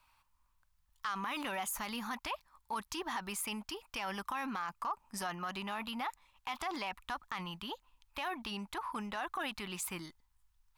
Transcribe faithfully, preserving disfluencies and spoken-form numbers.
আমাৰ ল'ৰা-ছোৱালীহঁতে অতি ভাবি চিন্তি তেওঁলোকৰ মাকক জন্মদিনৰ দিনা এটা লেপটপ আনি দি তেওঁৰ দিনটো সুন্দৰ কৰি তুলিছিল।